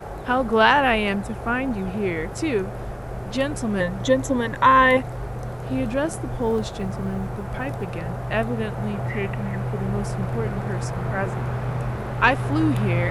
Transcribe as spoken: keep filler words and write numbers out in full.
How glad I am to find you here, too. Gentlemen, gentlemen, I... He addressed the Polish gentleman with the pipe again, evidently taking him for the most important person present. I flew here